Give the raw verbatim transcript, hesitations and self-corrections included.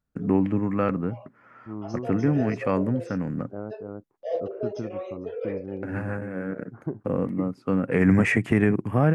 doldururlardı. Hı hı. Hatırlıyor musun? Hiç aldın mı sen ondan? Evet evet. Öksürtürdü sonra. Gemizine gemizine. He, ondan sonra elma şekeri hala